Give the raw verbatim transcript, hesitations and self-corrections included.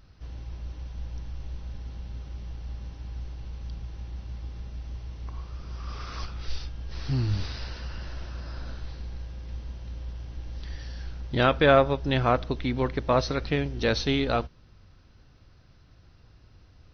यहाँ पे आप अपने हाथ को कीबोर्ड के पास रखें। जैसे ही आप